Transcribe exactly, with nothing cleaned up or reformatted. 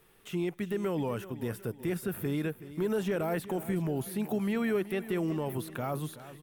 Boletim epidemiológico desta terça-feira, Minas Gerais confirmou cinco mil e oitenta e um novos casos